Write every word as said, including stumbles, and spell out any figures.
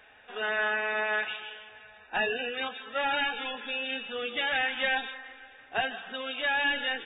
المصباح في زجاجة الزجاجة